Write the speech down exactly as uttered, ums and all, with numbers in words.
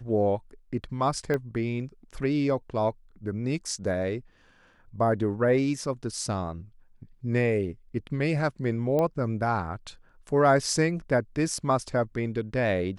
work. It must have been three o'clock the next day, by the rays of the sun. Nay, it may have been more than that, for I think that this must have been the day